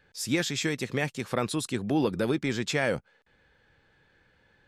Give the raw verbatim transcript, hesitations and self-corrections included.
Съешь еще этих мягких французских булок, да выпей же чаю.